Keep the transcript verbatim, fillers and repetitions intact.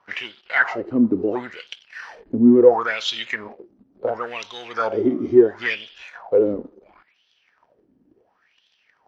to actually come to believe it. And we went over that, so you can, I don't want to go over that here again, but uh,